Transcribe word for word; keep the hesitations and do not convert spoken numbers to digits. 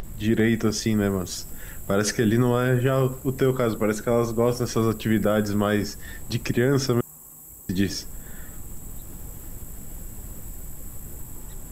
direito assim, né, mas parece que ali não é já o teu caso, parece que elas gostam dessas atividades mais de criança, mesmo, se diz.